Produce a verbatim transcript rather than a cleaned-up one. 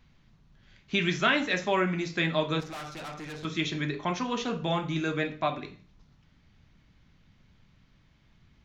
He resigns as foreign minister in August last year after his association with a controversial bond dealer went public.